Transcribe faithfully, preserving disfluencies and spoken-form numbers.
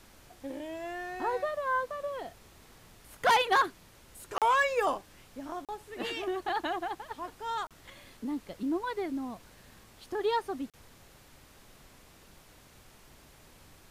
へえ。上がる上がる。使いな。使わんよ。やばすぎ。高っ。なんか今までの一人遊び